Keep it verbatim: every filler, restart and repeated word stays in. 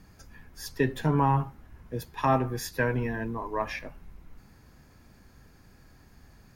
Stetuma is part of Estonia and not Russia.